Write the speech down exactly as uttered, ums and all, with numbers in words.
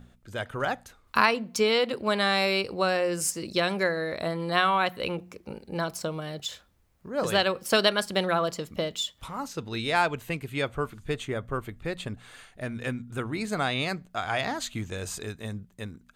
Is that correct? I did when I was younger, and now I think not so much. Really? Is that a, so that must have been relative pitch. Possibly, yeah. I would think if you have perfect pitch, you have perfect pitch. And and, and the reason I am, I ask you this, and, and